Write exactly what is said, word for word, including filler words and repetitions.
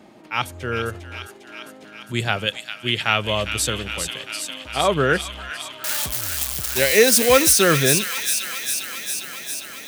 after we have it, we have uh, the serving point fixed. However, there is one servant